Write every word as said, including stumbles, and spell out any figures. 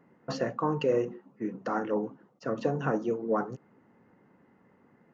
石崗嘅元大路就真係要搵